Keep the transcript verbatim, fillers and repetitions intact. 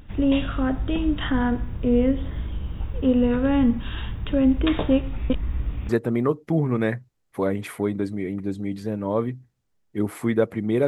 Recording time is eleven twenty-six. É também noturno, né? Foi, a gente foi em, dois mil, em dois mil e dezenove. Eu fui da primeira